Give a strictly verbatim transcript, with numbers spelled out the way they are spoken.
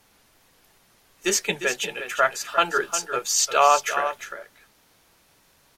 This convention attracts hundreds of Star Trek.